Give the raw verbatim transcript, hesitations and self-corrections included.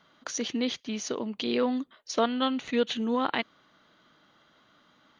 sich nicht diese Umgehung, sondern führte nur ein